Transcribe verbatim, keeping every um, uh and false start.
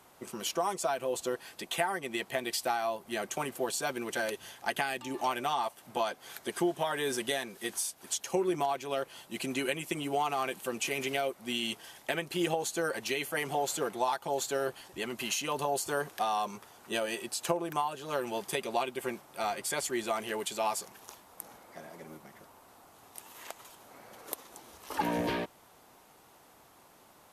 from a strong side holster to carrying the appendix style, you know, twenty-four seven, which I, I kind of do on and off. But the cool part is, again, it's it's totally modular. You can do anything you want on it, from changing out the M and P holster, a J-frame holster, a Glock holster, the M and P Shield holster. Um, you know, it, it's totally modular, and we'll take a lot of different uh, accessories on here, which is awesome. I gotta, I gotta move my truck.